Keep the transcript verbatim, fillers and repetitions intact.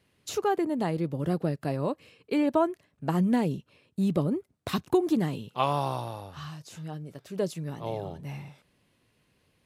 추가되는 나이를 뭐라고 할까요? 일 번 만나이, 이 번 밥공기 나이. 아, 아 중요합니다. 둘 다 중요하네요. 어. 네.